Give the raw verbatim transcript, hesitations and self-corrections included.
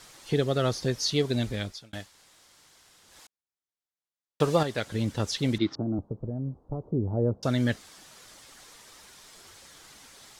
Խիրովադար աստեցի եւ կներկայացնե։ Օրվա հայտակրի ընթացքի միլիցիան աստրեմ, Փաթի Հայաստանի մեր